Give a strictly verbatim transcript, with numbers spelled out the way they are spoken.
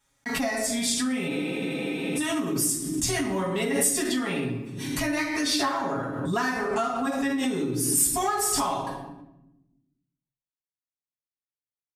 Cast you stream. News. ten more minutes to dream. Connect the shower. Lather up with the news. Sports talk.